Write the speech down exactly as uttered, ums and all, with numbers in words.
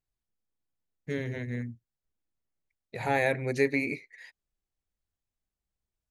हम्म हम्म हम्म। हाँ यार मुझे भी।